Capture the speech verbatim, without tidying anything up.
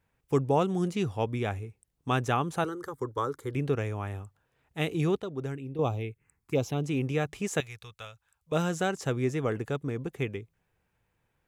Football मुंहिंजी hobby आहे। मां जाम सालनि खां फुटबॉल खेॾींदो रहियो आहियां ऐं इहो त ॿुधण ईंदो आहे कि असांजी इंडिया थी सघे थो त ॿ हज़ार छवीह जे वर्ल्ड कप में बि खेॾे।